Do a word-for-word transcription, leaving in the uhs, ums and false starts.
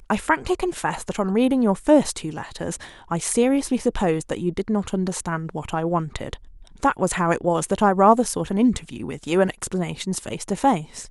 I frankly confess that on reading your first two letters, I seriously supposed that you did not understand what I wanted. That was how it was that I rather sought an interview with you and explanations face to face.